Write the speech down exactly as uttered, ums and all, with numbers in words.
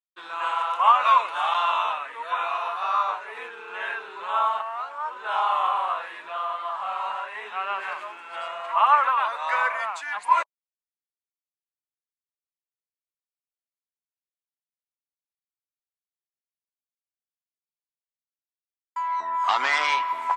हमें